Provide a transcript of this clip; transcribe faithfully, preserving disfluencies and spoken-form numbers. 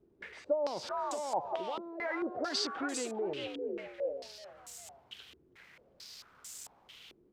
Saul, Saul, why are you persecuting me?